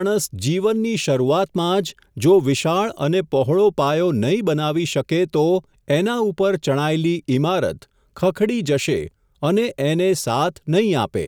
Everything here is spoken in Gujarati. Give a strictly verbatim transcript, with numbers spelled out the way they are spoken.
માણસ જીવનની શરૂઆતમાં જ, જો વિશાળ અને પહોળો પાયો નહીં બનાવી શકે તો, એના ઉપર ચણાયેલી ઈમારત, ખખડી જશે, અને એને સાથ નહીં આપે.